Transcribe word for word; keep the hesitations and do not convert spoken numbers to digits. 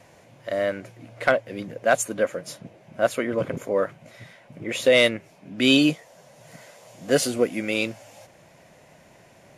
And kind of, I mean, that's the difference. That's what you're looking for. You're saying B, this is what you mean.